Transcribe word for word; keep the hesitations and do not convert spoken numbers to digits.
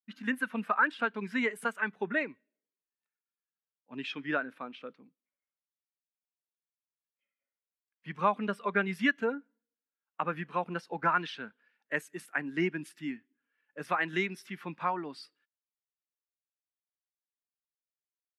Wenn ich die Linse von Veranstaltungen sehe, ist das ein Problem. Und nicht schon wieder eine Veranstaltung. Wir brauchen das Organisierte, aber wir brauchen das Organische. Es ist ein Lebensstil. Es war ein Lebensstil von Paulus.